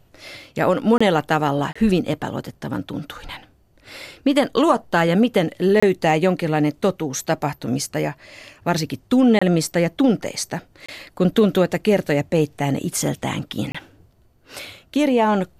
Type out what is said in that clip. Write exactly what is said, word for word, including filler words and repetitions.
ja on monella tavalla hyvin epäluotettavan tuntuinen. Miten luottaa ja miten löytää jonkinlainen totuus tapahtumista ja varsinkin tunnelmista ja tunteista, kun tuntuu, että kertoja peittää ne itseltäänkin. Kirja on